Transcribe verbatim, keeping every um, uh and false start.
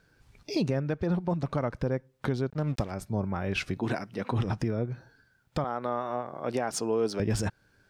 Igen, de például pont a karakterek között nem találsz normális figurát gyakorlatilag. Talán a, a gyászoló özvegyezen.